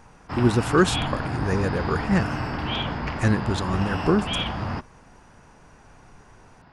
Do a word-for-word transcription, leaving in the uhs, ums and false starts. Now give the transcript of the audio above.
It was the first party they had ever had, and it was on their birthday.